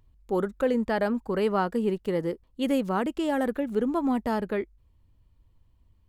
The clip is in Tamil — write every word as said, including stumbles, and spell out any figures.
பொருட்களின் தரம் குறைவாக இருக்கிறது. இதை வாடிக்கையாளர்கள் விரும்ப மாட்டார்கள்.